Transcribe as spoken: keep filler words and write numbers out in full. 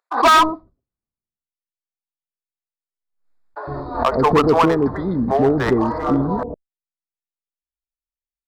October twenty-three, Monday.